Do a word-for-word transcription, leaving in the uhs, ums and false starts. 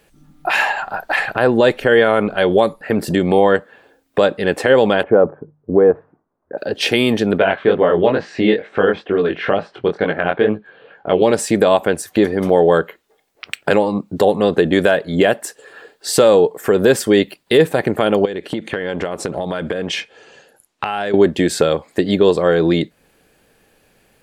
I, I like Kerryon. I want him to do more, but in a terrible matchup with a change in the backfield where I want to see it first to really trust what's going to happen, I want to see the offense give him more work. I don't don't know if they do that yet. So for this week, if I can find a way to keep Kerryon Johnson on my bench, I would do so. The Eagles are elite.